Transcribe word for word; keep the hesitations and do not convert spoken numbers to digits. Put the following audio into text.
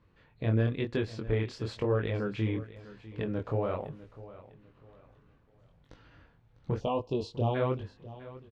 and then it dissipates the stored energy in the coil. Without this diode,